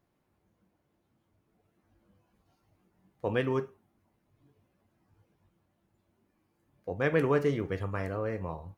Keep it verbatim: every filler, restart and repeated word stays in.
ผมไม่รู้ผมแม่งไม่รู้ว่าจะอยู่ไปทำไมแล้วเว้ยหมอ